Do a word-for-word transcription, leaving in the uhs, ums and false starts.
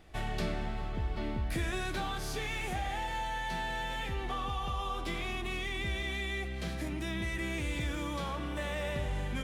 그것이 행복이니 흔들릴 이유 없네.